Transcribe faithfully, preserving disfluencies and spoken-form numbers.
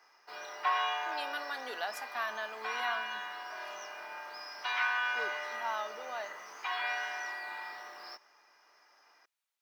พรุ่งนี้มันมันหยุดราชการนะรู้ยังหยุดยาวด้วย